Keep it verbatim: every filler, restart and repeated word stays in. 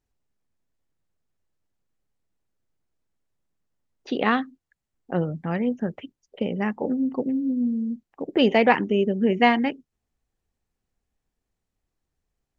Chị á, ở nói đến sở thích kể ra cũng cũng cũng tùy giai đoạn, tùy từng thời gian đấy.